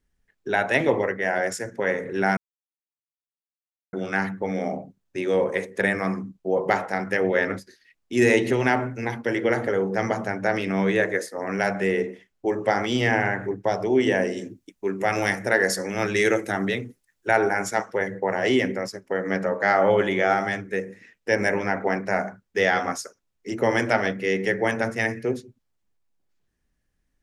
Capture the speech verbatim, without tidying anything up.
La tengo porque a veces pues la unas como digo estrenos bu- bastante buenos y de hecho una- unas películas que le gustan bastante a mi novia que son las de Culpa Mía, Culpa Tuya y, y Culpa Nuestra que son unos libros también, las lanzan pues por ahí, entonces pues me toca obligadamente tener una cuenta de Amazon. Y coméntame, ¿qué, qué cuentas tienes tú?